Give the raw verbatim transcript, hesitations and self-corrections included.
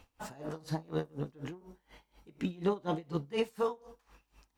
five thousand eleven hundred jours. Et puis l'autre avait d'autres défauts.